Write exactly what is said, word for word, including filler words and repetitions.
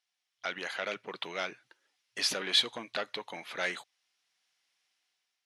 Al viajar al Portugal, estableció contacto con Fray Juan.